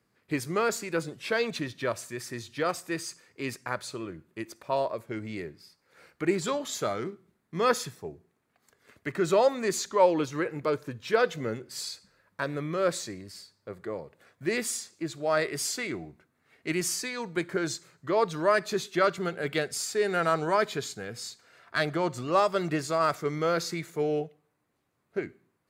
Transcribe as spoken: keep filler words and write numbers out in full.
His mercy doesn't change his justice. His justice is absolute. It's part of who he is. But he's also merciful, because on this scroll is written both the judgments and the mercies of God. This is why it is sealed. It is sealed because God's righteous judgment against sin and unrighteousness and God's love and desire for mercy for who?